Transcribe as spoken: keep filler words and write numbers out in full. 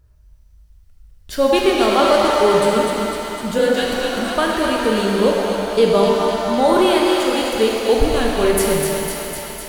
ছবিতে নবাগত অর্জুন, জয়জিৎ রূপান্তরিত লিঙ্গ এবং মৌরিয়ানি চরিত্রে অভিনয় করেছেন।